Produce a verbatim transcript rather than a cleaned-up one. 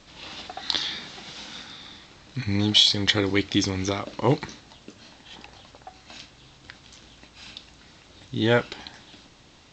And I'm just going to try to wake these ones up. Oh. Yep.